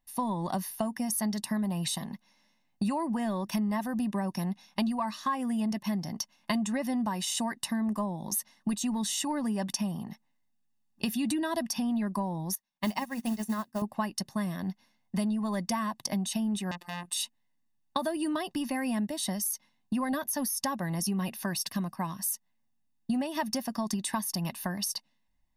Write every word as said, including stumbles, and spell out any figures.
full of focus and determination. Your will can never be broken, and you are highly independent and driven by short-term goals, which you will surely obtain. If you do not obtain your goals, and everything does not go quite to plan, then you will adapt and change your approach. Although you might be very ambitious, you are not so stubborn as you might first come across. You may have difficulty trusting at first.